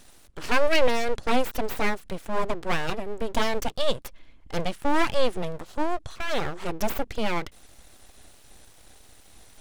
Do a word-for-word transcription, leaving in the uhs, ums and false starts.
The hungry man placed himself before the bread and began to eat, and before evening the whole pile had disappeared.